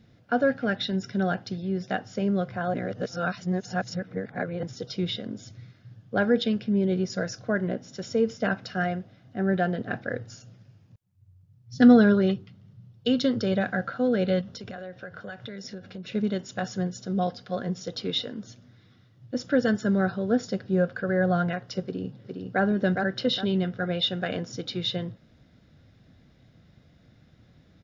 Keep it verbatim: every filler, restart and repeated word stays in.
Other collections can elect to use that same locality near the institutions, leveraging community source coordinates to save staff time and redundant efforts. Similarly, agent data are collated together for collectors who have contributed specimens to multiple institutions. This presents a more holistic view of career-long activity, rather than partitioning information by institution